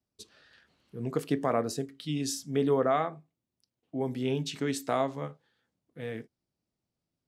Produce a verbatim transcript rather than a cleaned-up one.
Eu nunca fiquei parado, eu sempre quis melhorar o ambiente que eu estava, é,